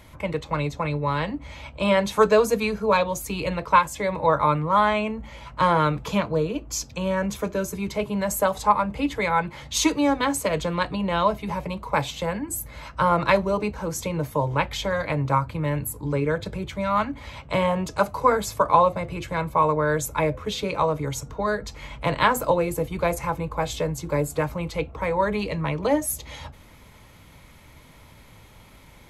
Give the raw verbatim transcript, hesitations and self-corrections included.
into twenty twenty-one. And for those of you who I will see in the classroom or online, um, can't wait. And for those of you taking this self-taught on Patreon, shoot me a message and let me know if you have any questions. Um, I will be posting the full lecture and documents later to Patreon. And of course, for all of my Patreon followers, I appreciate all of your support. And as always, if you guys have any questions, you guys definitely take priority in my list.